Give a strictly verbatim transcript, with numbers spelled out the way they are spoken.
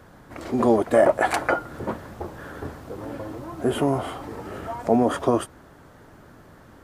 can go with that. This one's almost close.